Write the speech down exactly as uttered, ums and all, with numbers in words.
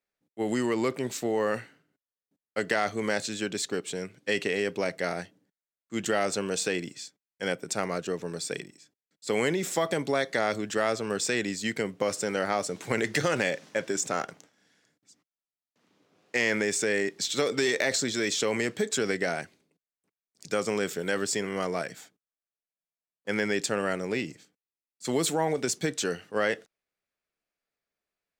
Well, we were looking for a guy who matches your description, a k a a black guy, who drives a Mercedes. And at the time, I drove a Mercedes. So any fucking black guy who drives a Mercedes, you can bust in their house and point a gun at at this time. And they say, so they actually they show me a picture of the guy. He doesn't live here, never seen him in my life. And then they turn around and leave. So what's wrong with this picture, right?